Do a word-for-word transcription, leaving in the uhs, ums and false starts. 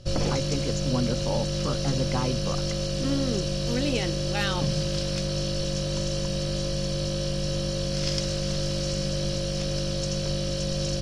I think it's wonderful for as a guidebook. Mm, brilliant. Wow.